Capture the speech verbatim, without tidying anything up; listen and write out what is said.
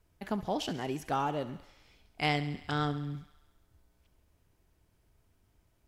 a compulsion that he's got, and and um